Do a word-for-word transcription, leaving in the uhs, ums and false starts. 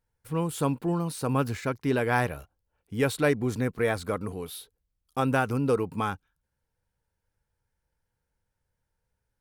आफ्नो सम्पूर्ण समझशक्ति लगाएर यसलाई बुझ्ने प्रयास गर्नुहोस्, अन्धाधुन्द रूपमा।